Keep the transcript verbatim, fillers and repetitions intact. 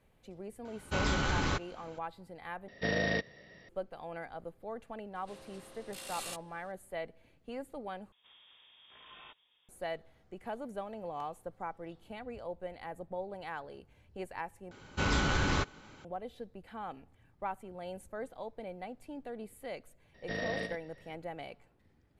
She recently sold the property on Washington Avenue. The owner of the four twenty Novelty Sticker Shop in Elmira said he is the one who said because of zoning laws, the property can't reopen as a bowling alley. He is asking what it should become. Rossi Lanes first opened in nineteen thirty-six. It closed during the pandemic.